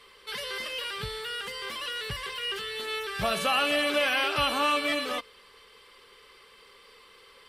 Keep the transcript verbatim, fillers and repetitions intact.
فزعل أهامنا